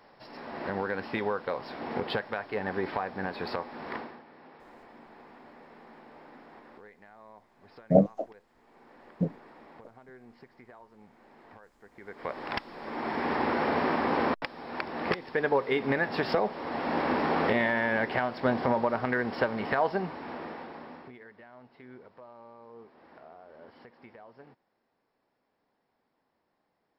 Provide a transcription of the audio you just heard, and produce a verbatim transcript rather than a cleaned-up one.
and we're going to see where it goes. We'll check back in every five minutes or so. Right now we're starting off with one hundred sixty thousand parts per cubic foot. Okay, it's been about eight minutes or so, and our counts went from about one hundred seventy thousand. We are down to about uh, sixty thousand.